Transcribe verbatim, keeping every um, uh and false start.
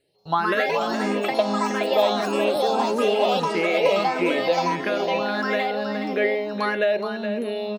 மலர் மலர்